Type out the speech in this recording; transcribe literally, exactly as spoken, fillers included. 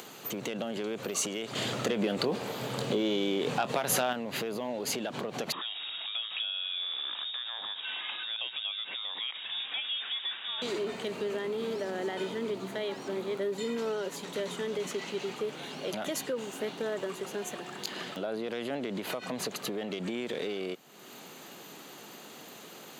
dont je vais préciser très bientôt. Et à part ça, nous faisons aussi la protection. Quelques années, la, la région de Difa est plongée dans une situation d'insécurité. Et ah. Qu'est-ce que vous faites dans ce sens-là? La région de Difa, comme ce que tu viens de dire, est